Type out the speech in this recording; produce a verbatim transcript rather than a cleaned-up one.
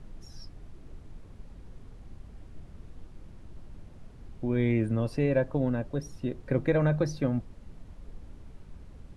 Pues no sé, era como una cuestión, creo que era una cuestión